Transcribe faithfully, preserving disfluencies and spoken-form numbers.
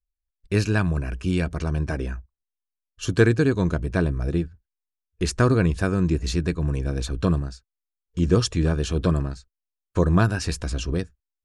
es la monarquía parlamentaria. Su territorio, con capital en Madrid, está organizado en diecisiete comunidades autónomas y dos ciudades autónomas, formadas estas a su vez